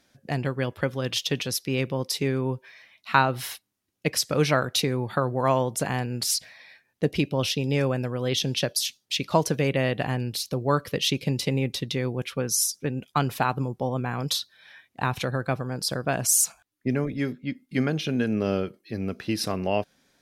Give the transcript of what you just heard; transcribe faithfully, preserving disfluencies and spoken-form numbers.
and a real privilege to just be able to have exposure to her world and the people she knew and the relationships she cultivated and the work that she continued to do, which was an unfathomable amount after her government service. You know, you you, you mentioned in the in the piece on law